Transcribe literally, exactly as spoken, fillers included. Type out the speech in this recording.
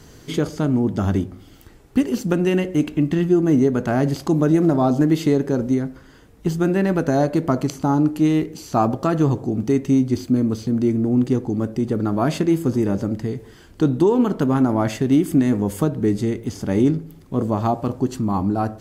शख्स नूर दाहरी। फिर इस बंदे ने एक इंटरव्यू में ये बताया, जिसको मरियम नवाज़ ने भी शेयर कर दिया। इस बंदे ने बताया कि पाकिस्तान के साबका जो हुकूमतें थी, जिसमें मुस्लिम लीग नून की हुकूमत थी, जब नवाज़ शरीफ वज़ीर आज़म थे तो दो मरतबा नवाज़ शरीफ ने वफ़द भेजे इसराइल और वहाँ पर कुछ मामला